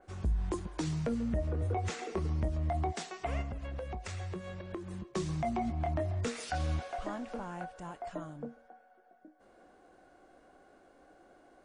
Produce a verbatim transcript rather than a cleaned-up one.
pond five dot com